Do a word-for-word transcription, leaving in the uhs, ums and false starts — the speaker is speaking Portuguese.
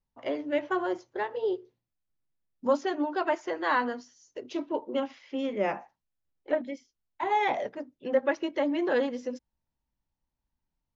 Ele veio falar isso pra mim. Você nunca vai ser nada. Tipo, minha filha, eu disse, é, depois que terminou, ele disse,